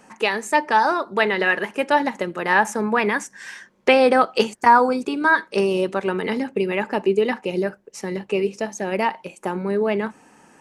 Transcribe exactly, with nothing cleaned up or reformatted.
que han sacado, bueno, la verdad es que todas las temporadas son buenas, pero esta última, eh, por lo menos los primeros capítulos, que es los, son los que he visto hasta ahora, están muy buenos